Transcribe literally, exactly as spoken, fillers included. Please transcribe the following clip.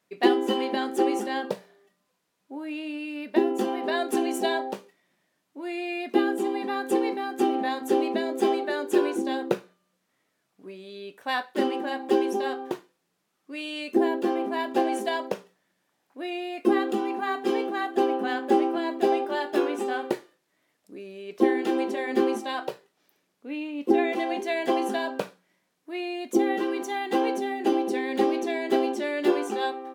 We bounce and we bounce and we stop. We bounce and we bounce and we stop. We bounce and we bounce and we bounce and we bounce and we bounce and we bounce and we stop. We clap and we clap and we stop. We clap and we clap and we stop. We clap and we clap and we clap and we clap and we clap and we clap and we stop. We turn and we turn and we stop. We turn and we turn and we stop. We turn and we turn and we turn and we turn and we turn and we turn and we stop.